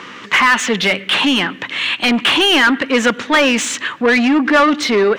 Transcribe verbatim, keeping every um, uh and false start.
passage at camp. And camp is a place where you go to